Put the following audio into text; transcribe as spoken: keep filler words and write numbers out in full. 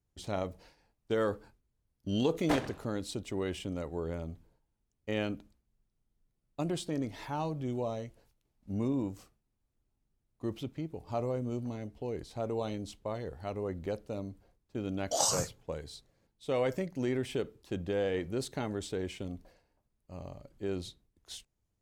have. They're looking at the current situation that we're in and understanding, how do I move groups of people? How do I move my employees? How do I inspire? How do I get them to the next best place? So I think leadership today, this conversation uh, is